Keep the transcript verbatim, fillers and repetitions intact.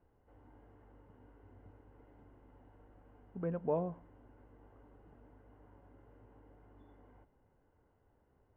O bên nó bỏ.